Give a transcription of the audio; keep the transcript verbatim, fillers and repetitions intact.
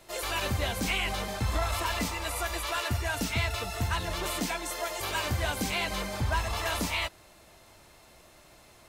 It's not a dance anthem. Girls hotter than the sun, it's not a dance anthem. I live pussy, got me sprung, it's not a dance anthem. Not a dance anthem.